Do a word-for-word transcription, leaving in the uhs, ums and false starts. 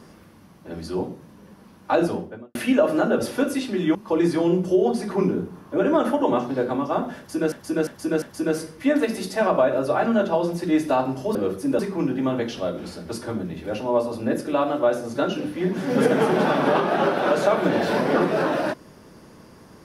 Ja, wieso? Also, wenn man viel aufeinander, bis vierzig Millionen Kollisionen pro Sekunde. Wenn man immer ein Foto macht mit der Kamera, sind das, sind das, sind das, sind das vierundsechzig Terabyte, also hunderttausend C Ds Daten pro Sekunde, die man wegschreiben müsste. Das können wir nicht. Wer schon mal was aus dem Netz geladen hat, weiß, das ist ganz schön viel. Das, das schaffen wir nicht.